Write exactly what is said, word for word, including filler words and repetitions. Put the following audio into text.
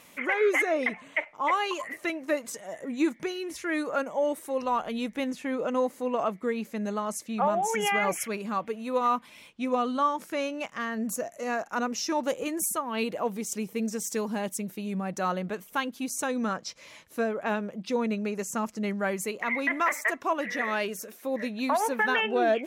Rosie, I think that uh, you've been through an awful lot, and you've been through an awful lot of grief in the last few months oh, as yes. well, sweetheart. But you are you are laughing, and uh, and I'm sure that inside, obviously, things are still hurting for you, my darling. But thank you so much for um, joining me this afternoon, Rosie. And we must apologise for the use oh, of that me. word